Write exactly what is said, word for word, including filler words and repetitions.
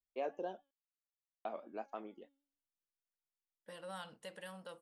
psiquiatra, la, la familia. Perdón, te pregunto,